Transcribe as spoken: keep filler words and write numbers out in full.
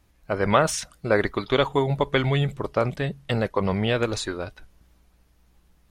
Además, la agricultura juega un papel muy importante en la economía de la ciudad.